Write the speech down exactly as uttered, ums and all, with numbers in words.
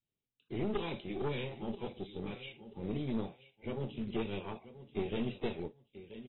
Jundra qui ouais, remporte ce match en éliminant Jaron Guerrera et Rey Mysterio.